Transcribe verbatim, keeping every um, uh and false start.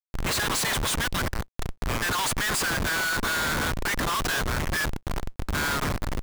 is helemaal steeds besmettelijk. En als mensen uh, uh, prik gehad hebben en uh,